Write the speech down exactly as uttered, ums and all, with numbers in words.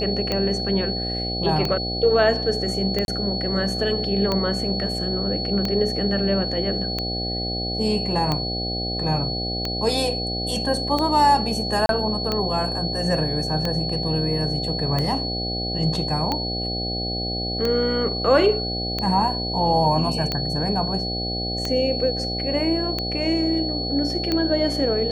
gente que habla español. Claro. Y que cuando tú vas, pues te sientes como que más tranquilo, más en casa, ¿no? De que no tienes que andarle batallando. Sí, claro, claro. Oye, ¿y tu esposo va a visitar algún otro lugar antes de regresarse, así que tú le hubieras dicho que vaya en Chicago? Mm, ¿Hoy? Ajá, o no sé, hasta que se venga, pues. Sí, pues creo que no, no sé qué más vaya a hacer hoy.